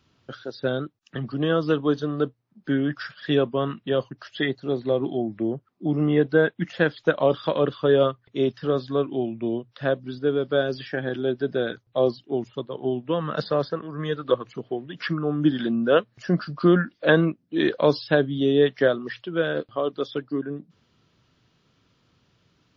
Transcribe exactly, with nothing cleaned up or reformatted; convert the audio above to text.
Xəsən, Güney Azərbaycanda böyük xiyaban yaxud küçə etirazları oldu. Urmiyədə üç həftə arxa-arxaya etirazlar oldu. Təbrizdə və bəzi şəhərlərdə də az olsa da oldu, amma əsasən Urmiyədə daha çox oldu iki min on bir ilində. Çünki göl ən az səviyyəyə gəlmişdi və hardasa gölün